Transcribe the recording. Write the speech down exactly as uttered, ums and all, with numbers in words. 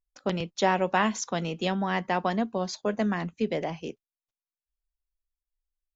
کنید، جر و بحث کنید یا مودبانه بازخورد منفی بدهید.